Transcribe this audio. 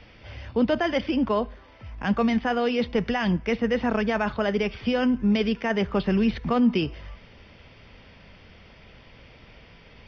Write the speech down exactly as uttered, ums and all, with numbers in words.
Un total de cinco han comenzado hoy este plan, que se desarrolla bajo la dirección médica de José Luis Conti.